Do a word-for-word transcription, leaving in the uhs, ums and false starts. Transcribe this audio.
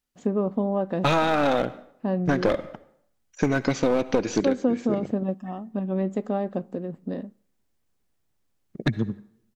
すごいほんわかしたああ、なん感じ。か、背中触ったりするそうやつそうそう、ですよね。背中。なんかめっちゃ可愛かったですね。